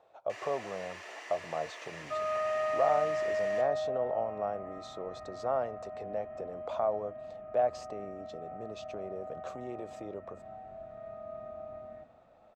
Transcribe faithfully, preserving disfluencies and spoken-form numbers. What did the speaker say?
a program of Maestro Music. Rise is a national online resource designed to connect and empower backstage and administrative and creative theater professionals.